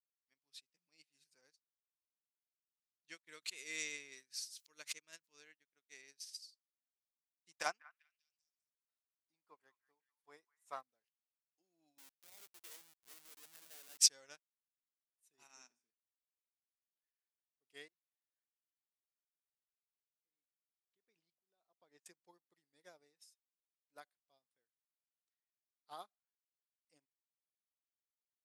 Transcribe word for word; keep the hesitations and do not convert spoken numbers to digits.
Me pusiste muy difícil, ¿sabes? Yo creo que es por la gema del poder, yo creo que es Titán. Incorrecto, fue Sandar. Uh, claro, porque es es Guardián de la Galaxia, ¿verdad? Sí, sí, Ah, sí, sí. Ok. ¿Qué película aparece por primera vez Black Panther? A. En